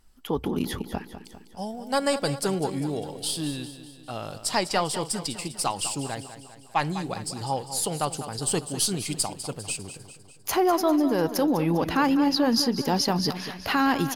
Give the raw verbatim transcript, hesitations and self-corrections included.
做独立出版。哦，那那本《真我与我》是呃蔡教授自己去找书来翻译完之后送到出版社，所以不是你去找这本书的。蔡教授那个《真我与我》，他应该算是比较像是他已